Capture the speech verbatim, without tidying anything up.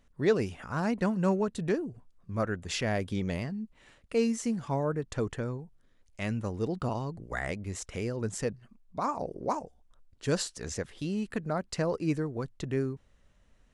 "Really, I don't know what to do," muttered the Shaggy Man, gazing hard at Toto, and the little dog wagged his tail and said, "Bow wow," just as if he could not tell either what to do.